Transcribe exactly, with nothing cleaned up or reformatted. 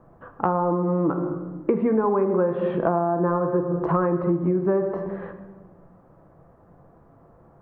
Um, if you know English, uh, now is the time to use it.